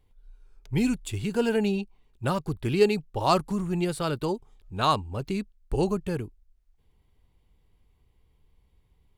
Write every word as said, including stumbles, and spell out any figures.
మీరు చెయ్యగలరని నాకు తెలియని పార్కూర్ విన్యాసాలతో నా మతి పోగొట్టారు!